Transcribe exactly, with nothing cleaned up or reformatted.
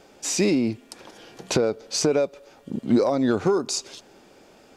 C, to set up on your Hertz